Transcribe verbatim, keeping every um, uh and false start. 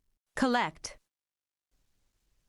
collect,